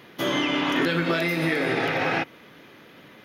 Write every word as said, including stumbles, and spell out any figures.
Everybody in here.